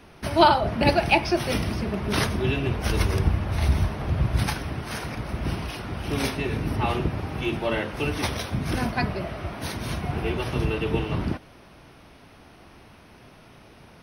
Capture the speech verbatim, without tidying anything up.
wow দেখো একসাথে কিছু করতে বুঝলেন না শুনতে সাউন্ড কি পরে অ্যাড করেছি না থাকবে এই কথাগুলো যে বললাম